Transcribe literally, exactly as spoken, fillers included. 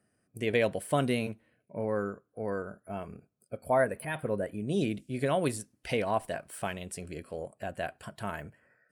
the available funding or or um, acquire the capital that you need, you can always pay off that financing vehicle at that time.